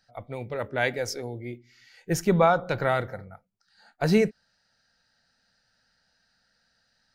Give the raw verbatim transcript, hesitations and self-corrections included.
अपने ऊपर अप्लाई कैसे होगी। इसके बाद तकरार करना। अच्छा,